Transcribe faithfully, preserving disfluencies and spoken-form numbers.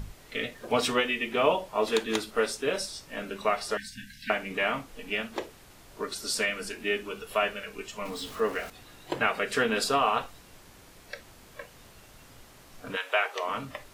Okay, once you're ready to go, all you have to do is press this, and the clock starts timing down. Again, works the same as it did with the five minute which one was programmed. Now if I turn this off, and then back on,